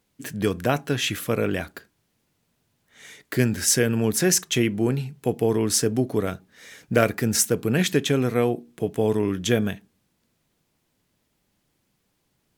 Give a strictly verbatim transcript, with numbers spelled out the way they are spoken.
deodată și fără leac. Când se înmulțesc cei buni, poporul se bucură, dar când stăpânește cel rău, poporul geme.